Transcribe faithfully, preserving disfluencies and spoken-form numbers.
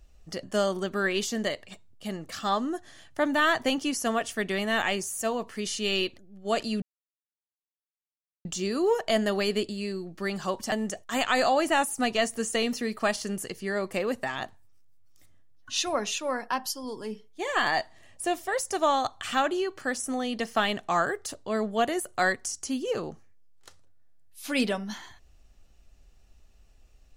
the liberation that can come from that. Thank you so much for doing that. I so appreciate what you do and the way that you bring hope to. And I, I always ask my guests the same three questions, if you're okay with that. Sure, sure. Absolutely. Yeah. So first of all, how do you personally define art, or what is art to you? Freedom.